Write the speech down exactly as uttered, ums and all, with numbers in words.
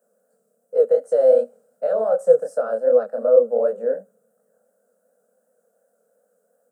If it's a analog synthesizer like a Moog Voyager,